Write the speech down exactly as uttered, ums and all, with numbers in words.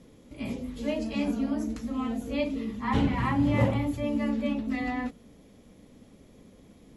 which is used to demonstrate earlier and single thing.